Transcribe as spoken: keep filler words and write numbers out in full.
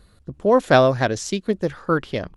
The poor fellow had a secret that hurt him.